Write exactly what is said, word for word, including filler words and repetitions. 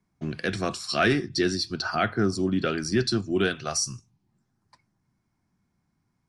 Edward Frey, der sich mit Hake solidarisierte, wurde entlassen.